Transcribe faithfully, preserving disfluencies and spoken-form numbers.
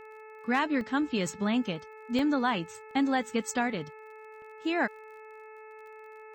Grab your comfiest blanket, dim the lights, and let's get started. Here are